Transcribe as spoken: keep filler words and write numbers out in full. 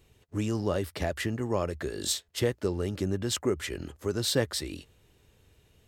Real-life captioned eroticas. Check the link in the description for the sexy,